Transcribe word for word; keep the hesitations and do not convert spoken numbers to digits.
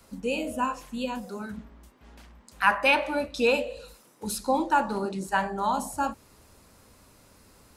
desafiador. Até porque os contadores, a nossa